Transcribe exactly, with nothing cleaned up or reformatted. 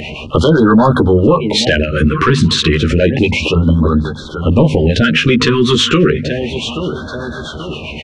A very remarkable work, Stella, in the present state of light literature in England. A novel that actually tells a story.